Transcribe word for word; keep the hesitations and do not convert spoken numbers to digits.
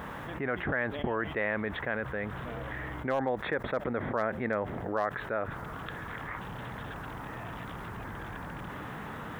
you know, transport, damage kind of thing. Normal chips up in the front, you know, rock stuff.